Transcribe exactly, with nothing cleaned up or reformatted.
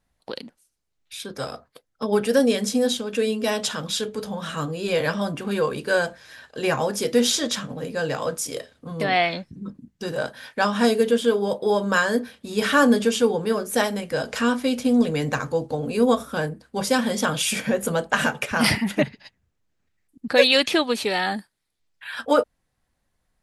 贵的。是的，呃我觉得年轻的时候就应该尝试不同行业，然后你就会有一个了解，对市场的一个了解。嗯，对，嗯对的。然后还有一个就是我我蛮遗憾的，就是我没有在那个咖啡厅里面打过工，因为我很我现在很想学怎么打咖啡。可以 YouTube 学啊。我